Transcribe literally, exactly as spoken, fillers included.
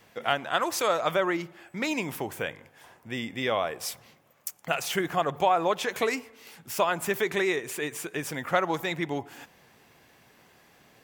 And, and also a, a very meaningful thing, the, the eyes. That's true kind of biologically, scientifically, it's, it's, it's an incredible thing. People